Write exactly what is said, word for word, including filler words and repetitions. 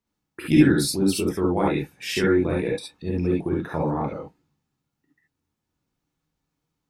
Peters lives with her wife, Sherry Leggett, in Lakewood, Colorado.